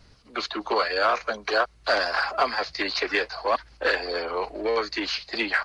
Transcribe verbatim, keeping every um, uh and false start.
قفتو كوهيا رنقا أم هفتي كديتها وفدي شتريها